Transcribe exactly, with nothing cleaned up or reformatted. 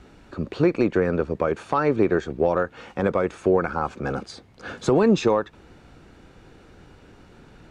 completely drained of about five litres of water in about four and a half minutes. So in short,